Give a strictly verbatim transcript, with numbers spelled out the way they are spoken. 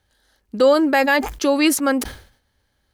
दोन बॅगां चोवीस मंत्र